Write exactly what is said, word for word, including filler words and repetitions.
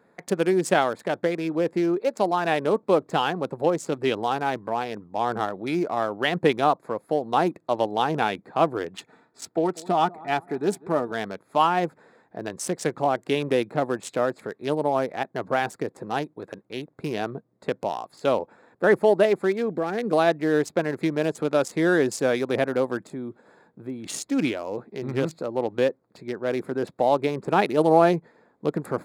Back to the News Hour. Scott Beatty with you. It's Illini Notebook time with the voice of the Illini, Brian Barnhart. We are ramping up for a full night of Illini coverage. Sports talk after this program at five, and then six o'clock game day coverage starts for Illinois at Nebraska tonight with an eight p.m. tip-off. So, very full day for you, Brian. Glad you're spending a few minutes with us here as uh, you'll be headed over to the studio in mm-hmm. just a little bit to get ready for this ball game tonight. Illinois looking for